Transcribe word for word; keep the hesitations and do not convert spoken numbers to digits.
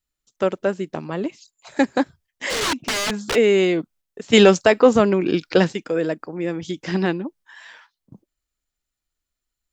tortas y tamales, que es, eh, si los tacos son un- el clásico de la comida mexicana, ¿no?